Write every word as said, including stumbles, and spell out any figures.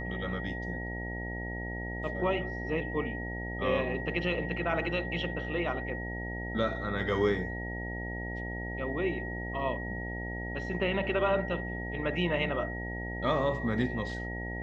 لولا مبيت يعني. طب كويس زي الفل. آه، اه. انت كده انت كده على كده جيشك داخليه على كده. لا انا جوية. جويه. اه. بس انت هنا كده بقى، انت في المدينه هنا بقى. اه اه في مدينة نصر.